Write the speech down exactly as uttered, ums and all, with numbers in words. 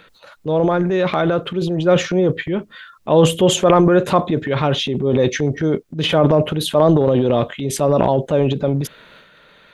Normalde hala turizmciler şunu yapıyor. Ağustos falan böyle tap yapıyor her şeyi böyle. Çünkü dışarıdan turist falan da ona göre akıyor. İnsanlar altı ay önceden bir